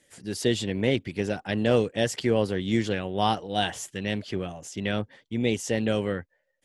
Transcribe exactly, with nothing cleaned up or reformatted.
decision to make, because I, I know S Q Ls are usually a lot less than M Q Ls. You know, you may send over